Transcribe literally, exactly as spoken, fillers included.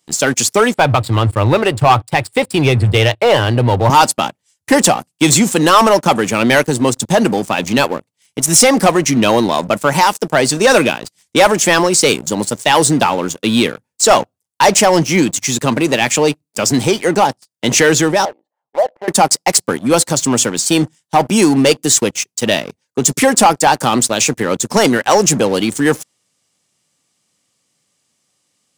and start at just thirty-five bucks a month for unlimited talk, text, fifteen gigs of data, and a mobile hotspot. Pure Talk gives you phenomenal coverage on America's most dependable five G network. It's the same coverage you know and love, but for half the price of the other guys. The average family saves almost one thousand dollars a year. So, I challenge you to choose a company that actually doesn't hate your guts and shares your values. Let Pure Talk's expert U S customer service team help you make the switch today. Go to puretalk.com slash Shapiro to claim your eligibility for your